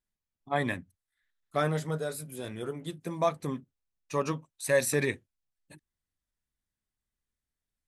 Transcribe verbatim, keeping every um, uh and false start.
Aynen. Kaynaşma dersi düzenliyorum. Gittim baktım çocuk serseri.